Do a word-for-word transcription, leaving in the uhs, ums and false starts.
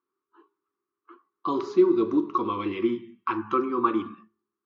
El seu debut com a ballarí Antonio Marín.